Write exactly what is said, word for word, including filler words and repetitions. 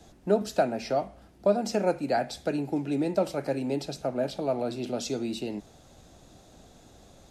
No obstant això, poden ser retirats per incompliment dels requeriments establerts a la legislació vigent.